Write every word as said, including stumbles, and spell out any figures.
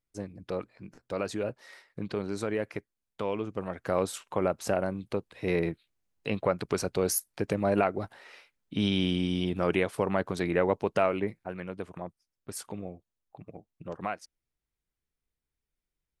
en, en todo- en toda la ciudad. Entonces eso haría que todos los supermercados colapsaran to- eh, en cuanto pues a todo este tema del agua y no habría forma de conseguir agua potable, al menos de forma pues como, como normal.